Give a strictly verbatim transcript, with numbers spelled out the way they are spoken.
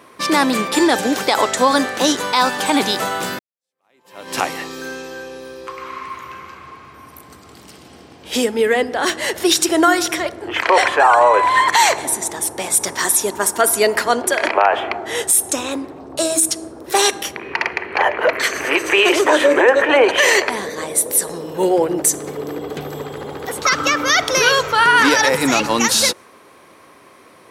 gleichnamigen Kinderbuch der Autorin A L Kennedy. Zweiter Teil. Hier, Miranda. Wichtige Neuigkeiten. Spuck's aus. Es ist das Beste passiert, was passieren konnte. Was? Stan ist weg. Wie, wie ist das möglich? Er reist zum Mond. Das klappt ja wirklich. Super. Wir erinnern uns.